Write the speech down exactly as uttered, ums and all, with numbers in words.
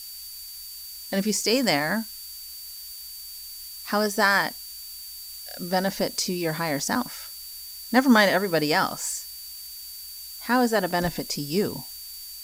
And if you stay there, how is that benefit to your higher self? Never mind everybody else. How is that a benefit to you?